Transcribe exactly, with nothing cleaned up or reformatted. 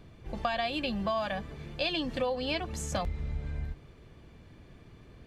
Para ir embora, ele entrou em erupção.